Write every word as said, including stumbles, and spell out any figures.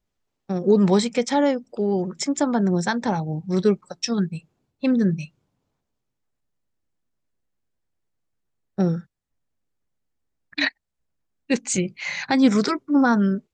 어, 옷 멋있게 차려입고 칭찬받는 건 산타라고. 루돌프가 추운데. 힘든데. 어, 그치. 아니, 루돌프만